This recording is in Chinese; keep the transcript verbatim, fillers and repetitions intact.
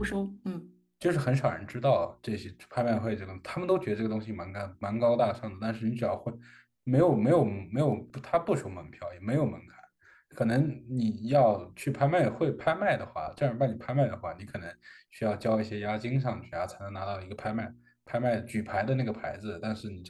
不收，嗯。就是很少人知道这些拍卖会这个，他们都觉得这个东西蛮高蛮高大上的，但是你只要会，没有没有没有，他不收门票，也没有门槛。可能你要去拍卖会拍卖的话，正儿八经拍卖的话，你可能需要交一些押金上去啊，才能拿到一个拍卖拍卖举牌的那个牌子。但是你